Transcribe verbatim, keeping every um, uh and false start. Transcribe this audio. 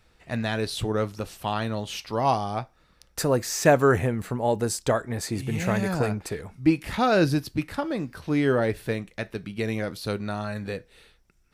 And that is sort of the final straw to like sever him from all this darkness he's been yeah, trying to cling to. Because it's becoming clear, I think, at the beginning of episode nine that